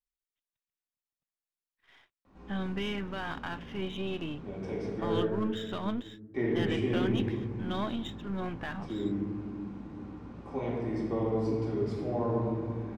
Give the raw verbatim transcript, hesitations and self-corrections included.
També va afegir-hi alguns sons electrònics no instrumentals. Clamp these bows into its form